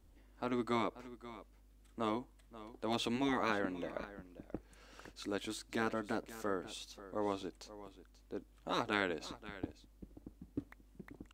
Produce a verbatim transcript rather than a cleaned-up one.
How do we go up? How do we go up? No, no. There was some more iron there. Iron there. So let's just gather let's that gather first. That first. Where was it? Where was it? The ah, there it is. Ah, there it is.